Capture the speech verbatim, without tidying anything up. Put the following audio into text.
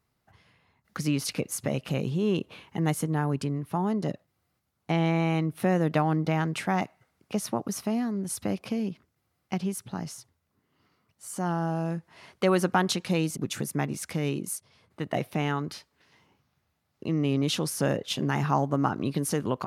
because he used to keep the spare key here. And they said, no, we didn't find it. And further on down track, guess what was found? The spare key at his place. So there was a bunch of keys, which was Maddie's keys, that they found in the initial search, and they hold them up and you can see, look,